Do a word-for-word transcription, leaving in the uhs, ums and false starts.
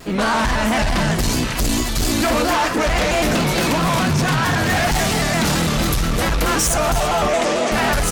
my hand. You're like rain on time. Let my soul